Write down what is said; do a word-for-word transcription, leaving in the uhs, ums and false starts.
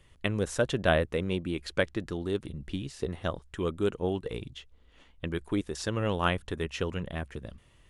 and with such a diet they may be expected to live in peace and health to a good old age, and bequeath a similar life to their children after them.